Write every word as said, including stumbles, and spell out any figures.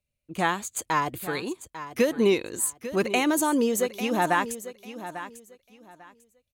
Podcasts ad-free. Good news. With Amazon Music, you have access.